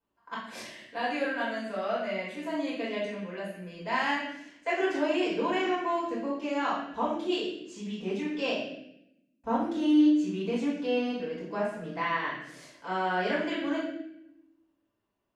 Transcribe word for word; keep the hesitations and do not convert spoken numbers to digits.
라디오를 하면서 네, 출산 얘기까지 할 줄은 몰랐습니다. 자, 그럼 저희 노래 한 곡 듣고 올게요. 범키 집이 돼줄게. 범키 집이 돼줄게 노래 듣고 왔습니다. 어, 여러분들 보는